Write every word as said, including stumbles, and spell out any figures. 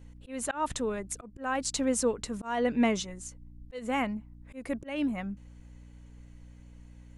He was afterwards obliged to resort to violent measures, but then, who could blame him?